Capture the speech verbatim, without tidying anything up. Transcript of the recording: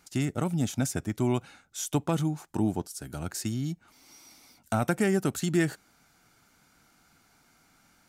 ti rovněž nese titul Stopařův průvodce galaxií a také je to příběh